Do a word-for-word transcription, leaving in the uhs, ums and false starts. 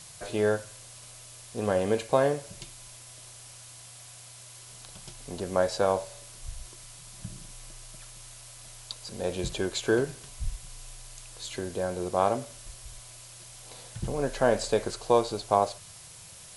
here in my image plane and give myself some edges to extrude. Extrude down to the bottom. I want to try and stick as close as possible